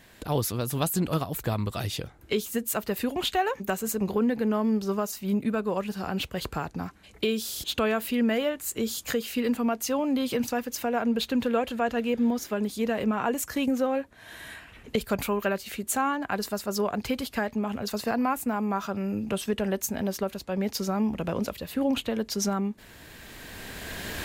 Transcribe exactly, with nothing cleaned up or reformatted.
aus? Also was sind eure Aufgabenbereiche? Ich sitze auf der Führungsstelle. Das ist im Grunde genommen sowas wie ein übergeordneter Ansprechpartner. Ich steuere viel Mails, ich kriege viel Informationen, die ich im Zweifelsfalle an bestimmte Leute weitergeben muss, weil nicht jeder immer alles kriegen soll. Ich control relativ viel Zahlen, alles was wir so an Tätigkeiten machen, alles was wir an Maßnahmen machen, das wird dann letzten Endes, läuft das bei mir zusammen oder bei uns auf der Führungsstelle zusammen.